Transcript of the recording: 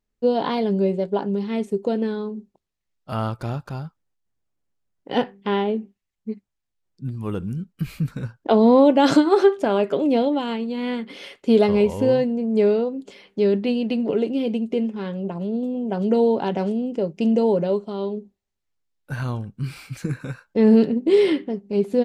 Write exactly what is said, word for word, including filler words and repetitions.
Xưa ai là người dẹp loạn mười hai sứ quân không? Ờ, có có À, ai? Đinh Bộ Lĩnh. Ồ đó, trời ơi, cũng nhớ bài nha. Thì là ngày xưa Khổ. nh- nhớ nhớ đi Đinh Bộ Lĩnh hay Đinh Tiên Hoàng đóng đóng đô à đóng kiểu kinh đô ở đâu không? Không. Ừ. Ngày xưa